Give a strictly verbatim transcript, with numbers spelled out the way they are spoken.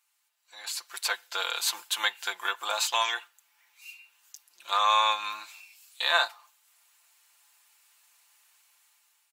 I guess to protect the, some, to make the grip last longer. Um, yeah.